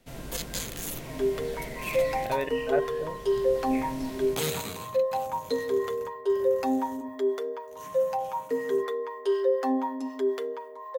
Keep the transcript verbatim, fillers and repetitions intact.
A ver el gato.